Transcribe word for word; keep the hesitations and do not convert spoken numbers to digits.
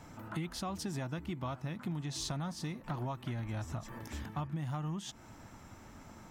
एक साल से ज़्यादा की बात है कि मुझे सना से अगवा किया गया था। अब मैं हर रोज़